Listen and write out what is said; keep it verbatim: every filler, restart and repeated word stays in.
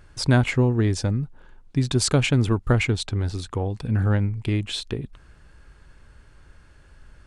this natural reason, these discussions were precious to Missus Gold in her engaged state.